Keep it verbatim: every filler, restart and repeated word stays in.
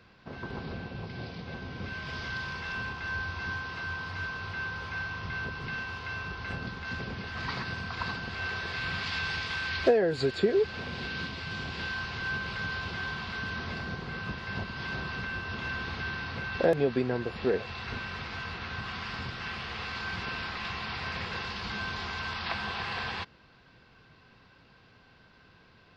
There's a two. And you'll be number three.